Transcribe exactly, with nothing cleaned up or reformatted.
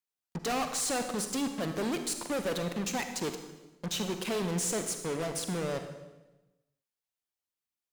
The dark circles deepened, the lips quivered and contracted, and she became insensible once more.